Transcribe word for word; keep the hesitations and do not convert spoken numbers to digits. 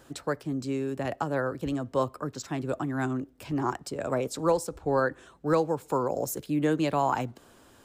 mentor can do that other getting a book or just trying to do it on your own cannot do, right? It's real support, real referrals. If you know me at all, I